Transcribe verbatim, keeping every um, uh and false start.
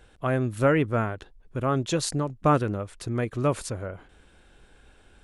I am very bad, but I'm just not bad enough to make love to her.